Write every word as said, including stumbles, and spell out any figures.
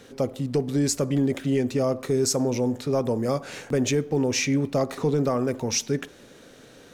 Taki dobry, stabilny klient jak samorząd Radomia będzie ponosił tak horrendalne koszty.